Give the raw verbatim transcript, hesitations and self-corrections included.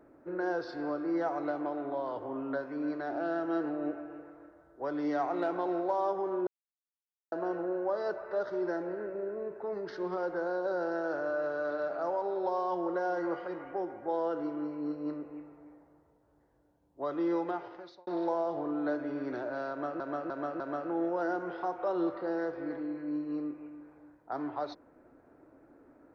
الناس وليعلم الله الذين آمنوا وليعلم الله الذين آمنوا ويتخذ منكم شهداء والله لا يحب الظالمين وليمحص الله الذين آمنوا ويمحق الكافرين أم حسب